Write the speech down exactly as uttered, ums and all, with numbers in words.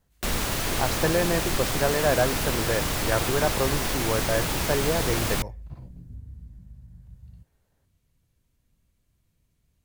Astelehenetik ostiralera erabiltzen dute, jarduera produktibo eta hezitzaileak egiteko.